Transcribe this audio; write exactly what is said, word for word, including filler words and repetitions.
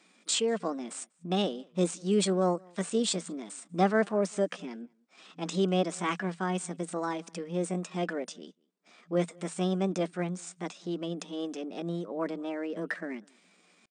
cheerfulness, nay, his usual facetiousness, never forsook him, and he made a sacrifice of his life to his integrity, with the same indifference that he maintained in any ordinary occurrence.